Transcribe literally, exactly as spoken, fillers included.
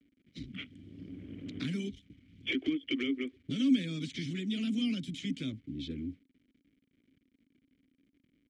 Allô? C'est quoi cette blague là? Non, non, mais euh, parce que je voulais venir la voir là tout de suite là. Il est jaloux.